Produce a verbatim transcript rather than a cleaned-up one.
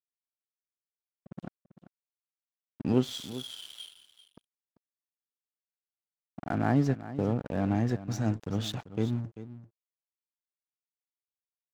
بص، انا عايزك تر... انا عايزك مثلا ترشح فيلم